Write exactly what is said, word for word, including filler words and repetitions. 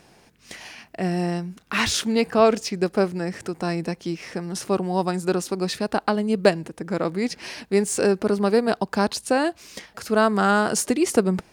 E, aż mnie korci do pewnych tutaj takich sformułowań z dorosłego świata, ale nie będę tego robić, więc porozmawiamy o kaczce, która ma stylistę, bym